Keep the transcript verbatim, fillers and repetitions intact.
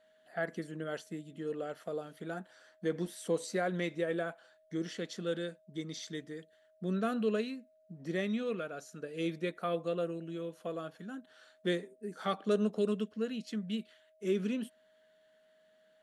Herkes üniversiteye gidiyorlar falan filan ve bu sosyal medyayla görüş açıları genişledi. Bundan dolayı direniyorlar aslında. Evde kavgalar oluyor falan filan ve haklarını korudukları için bir evrim